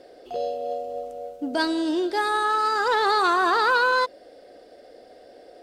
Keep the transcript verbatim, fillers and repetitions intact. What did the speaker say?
ಬಂಗಾರ